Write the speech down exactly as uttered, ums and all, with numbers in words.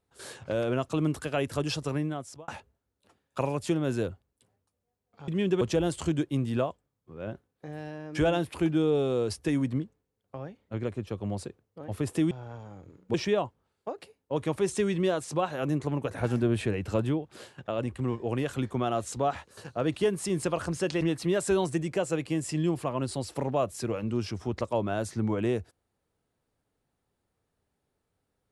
آه من اقل من دقيقه يتغادوا شاطرين هذا الصباح قررتي ولا مازال؟ ميم دابا tu as l'instru de Indila, ouais. Euh, tu as l'instru de Stay With Me, ouais. avec laquelle tu as commencé. Ouais. On fait Stay With Me. شويه. اوكي. اوكي on fait Stay With Me هذا الصباح غادي نطلب منك واحد الحاجه دابا شي عيد راديو غادي نكملوا الاغنيه خليكم معنا هذا الصباح avec يانسين صفر خمسة ثلاثمية ثمانية سيدونس ديديكاس avec يانسين اليوم في لاغونيسونس في الرباط سيروا عنده شوفوا تلاقاو معاه سلموا عليه.